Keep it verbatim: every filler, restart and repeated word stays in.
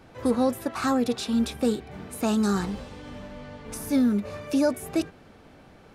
who holds the power to change fate, sang on. Soon, Field's thick